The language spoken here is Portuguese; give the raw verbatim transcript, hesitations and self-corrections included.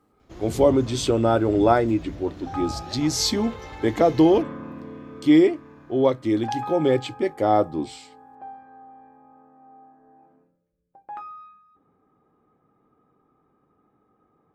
Conforme o dicionário online de português diz-o, pecador, que ou aquele que comete pecados.